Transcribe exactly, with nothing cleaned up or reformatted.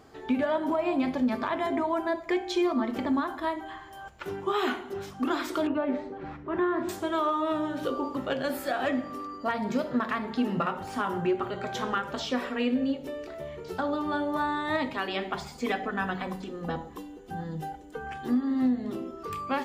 Di dalam buayanya ternyata ada donat kecil. Mari kita makan. Wah, berat sekali guys. Panas, panas. Aku kepanasan. Lanjut makan kimbab sambil pakai kacamata Syahrini. Alalala, kalian pasti tidak pernah makan kimbab. Hmm. Hmm.